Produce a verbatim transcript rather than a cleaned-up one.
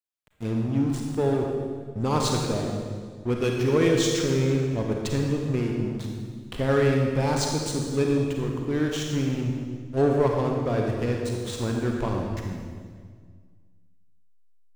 and youthful Nausicaa, with a joyous train of attendant maidens, carrying baskets of linen to a clear stream overhung by the heads of slender palm trees.